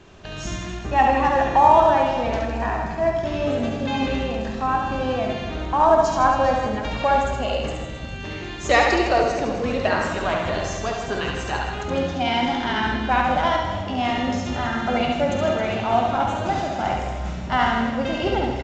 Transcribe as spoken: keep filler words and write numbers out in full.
Yeah, we have it all right here. We have cookies and candy and coffee and all the chocolates and of course cakes. So after you folks complete a basket like this, what's the next step? We can um, wrap it up and um, arrange for delivery all across the Metroplex. Um, we can even